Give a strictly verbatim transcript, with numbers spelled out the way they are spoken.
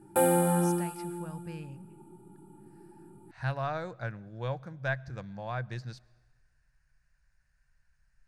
state of well-being. Hello and welcome back to the My Business